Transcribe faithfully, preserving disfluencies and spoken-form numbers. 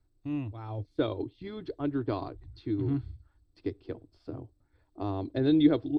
Mm. Wow. So huge underdog to mm-hmm. to get killed. So, um, and then you have